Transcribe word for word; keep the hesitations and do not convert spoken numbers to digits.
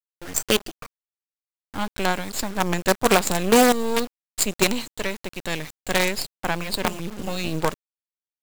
estético. Ah, claro, exactamente, por la salud. Si tienes estrés, te quita el estrés. Para mí eso era muy, muy importante.